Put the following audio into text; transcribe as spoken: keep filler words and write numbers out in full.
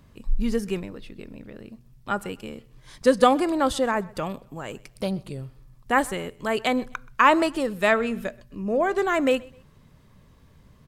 You just give me what you give me, really. I'll take it. Just don't give me no shit I don't like. Thank you. That's it. Like, and I make it very, very more than I make